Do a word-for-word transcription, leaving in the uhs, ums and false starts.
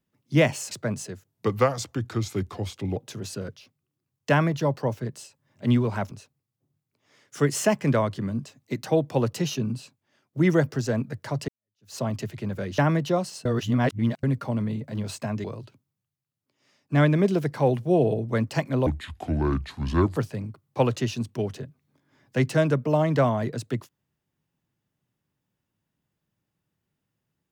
Yes, expensive. But that's because they cost a lot to research. Damage our profits, and you will haven't. For its second argument, it told politicians, we represent the cutting edge of scientific innovation. Damage us, or you imagine your own economy and your standing world. Now, in the middle of the Cold War, when technological edge was everything, politicians bought it. They turned a blind eye as big